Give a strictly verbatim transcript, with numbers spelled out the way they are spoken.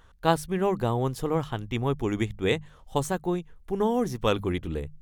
কাশ্মীৰৰ গাঁও অঞ্চলৰ শান্তিময় পৰিৱেশটোৱে সঁচাকৈ পুনৰ জীপাল কৰি তোলে।